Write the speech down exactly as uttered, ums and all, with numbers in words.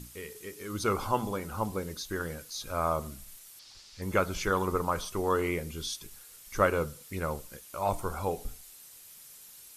it, it was a humbling, humbling experience. Um, and got to share a little bit of my story and just try to, you know, offer hope